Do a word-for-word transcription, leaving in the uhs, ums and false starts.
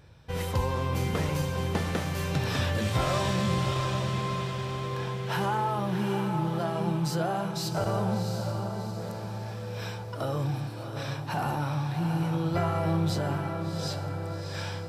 How he loves us, oh, oh, how he loves us.